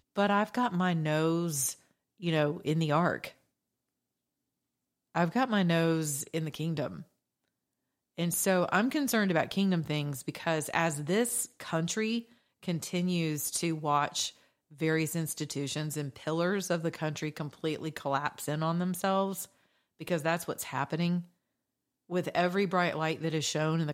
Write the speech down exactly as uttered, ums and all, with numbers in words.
but I've got my nose, you know, in the ark. I've got my nose in the kingdom. And so I'm concerned about kingdom things because as this country continues to watch various institutions and pillars of the country completely collapse in on themselves, because that's what's happening with every bright light that is shown in the